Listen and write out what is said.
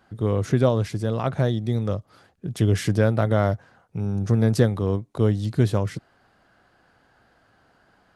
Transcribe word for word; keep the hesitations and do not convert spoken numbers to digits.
这个睡觉的时间拉开一定的这个时间，大概嗯中间间隔个一个小时。